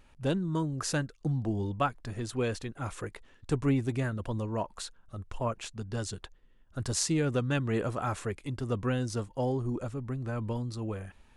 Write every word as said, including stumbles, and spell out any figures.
Then Mung sent Umbul back to his waste in Afric to breathe again upon the rocks and parch the desert, and to sear the memory of Afric into the brains of all who ever bring their bones away.